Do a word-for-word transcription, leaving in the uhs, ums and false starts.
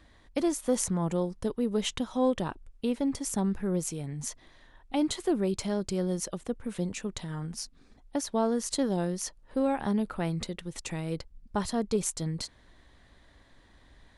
It is this model that we wish to hold up even to some Parisians, and to the retail dealers of the provincial towns, as well as to those who are unacquainted with trade, but are destined